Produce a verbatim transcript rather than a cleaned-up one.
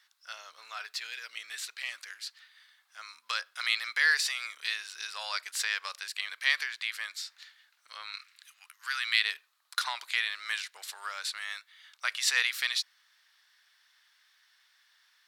uh, allotted to it. I mean, it's the Panthers. Um, but, I mean, embarrassing is, is all I could say about this game. The Panthers' defense um, really made it complicated and miserable for Russ, man. Like you said, he finished